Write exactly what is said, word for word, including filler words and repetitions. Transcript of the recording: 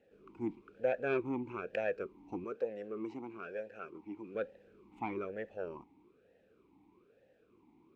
คือได้ได้เพิ่มถาดได้แต่ผมว่าตรงนี้มันไม่ใช่ปัญหาเรื่องถาดพี่ผมว่าไฟเราไม่พอ